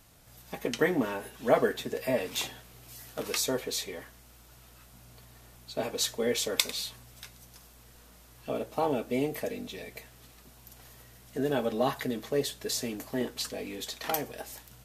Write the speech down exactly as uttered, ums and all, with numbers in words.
I could bring my rubber to the edge of the surface here. So I have a square surface. I would apply my band cutting jig, and then I would lock it in place with the same clamps that I used to tie with.